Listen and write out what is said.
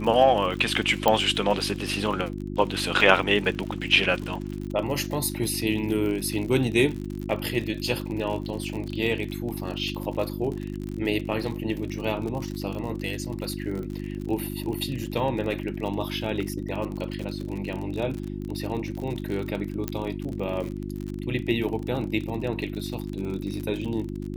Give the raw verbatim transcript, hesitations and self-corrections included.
Euh, qu'est-ce que tu penses justement de cette décision de l'Europe de se réarmer et mettre beaucoup de budget là-dedans? Bah moi je pense que c'est une, c'est une bonne idée. Après de dire qu'on est en tension de guerre et tout, enfin j'y crois pas trop. Mais par exemple au niveau du réarmement, je trouve ça vraiment intéressant parce que au, au fil du temps, même avec le plan Marshall, et cetera, donc après la Seconde Guerre mondiale, on s'est rendu compte que, qu'avec l'OTAN et tout, bah, tous les pays européens dépendaient en quelque sorte de, des États-Unis.